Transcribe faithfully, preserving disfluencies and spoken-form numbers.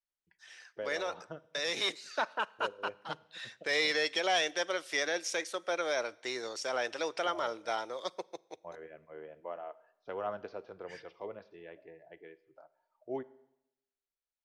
Pero, bueno, te, te diré que la gente prefiere el sexo pervertido, o sea, a la gente le gusta la maldad, ¿no? Muy bien, muy bien. Bueno, seguramente se ha hecho entre muchos jóvenes y hay que, hay que disfrutar. Uy.